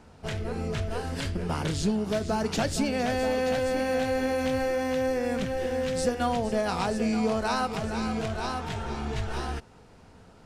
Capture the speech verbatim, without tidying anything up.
مرزوق برکتیم زنان علی و رب